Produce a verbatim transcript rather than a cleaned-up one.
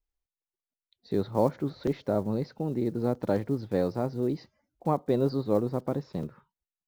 Seus rostos estavam escondidos atrás dos véus azuis, com apenas os olhos aparecendo.